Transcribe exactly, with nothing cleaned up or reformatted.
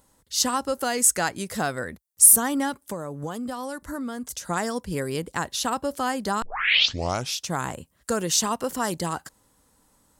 Shopify's got you covered. Sign up for a one dollar per month trial period at shopify dot slash try. Go to shopify dot com.